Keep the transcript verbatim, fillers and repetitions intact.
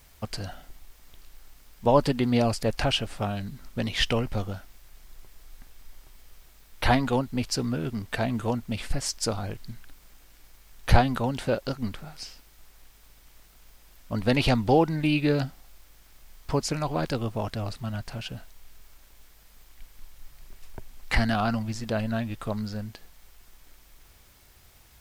Worte. Worte, die mir aus der Tasche fallen, wenn ich stolpere. Kein Grund, mich zu mögen, kein Grund, mich festzuhalten. Kein Grund für irgendwas. Und wenn ich am Boden liege, purzeln noch weitere Worte aus meiner Tasche. Keine Ahnung, wie sie da hineingekommen sind.